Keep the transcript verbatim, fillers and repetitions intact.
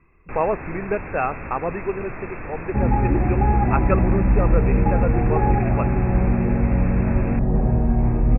পাওয়ার সিলিন্ডারটা স্বাভাবিক ওজনের থেকে কম দেখাচ্ছে। আজকাল মনে হচ্ছে আমরা বেশি টাকা দিয়ে কম জিনিস পাচ্ছি।